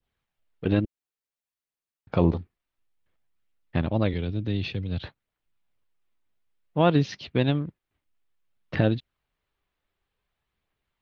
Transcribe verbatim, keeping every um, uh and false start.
Öden kaldım. Yani ona göre de değişebilir. Ama risk benim tercih